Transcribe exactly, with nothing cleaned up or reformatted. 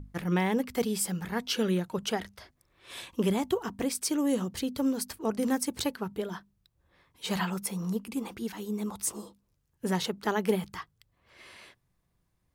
Hermén, který se mračil jako čert. Grétu a Priscilu jeho přítomnost v ordinaci překvapila. Žraloci nikdy nebývají nemocní, zašeptala Gréta.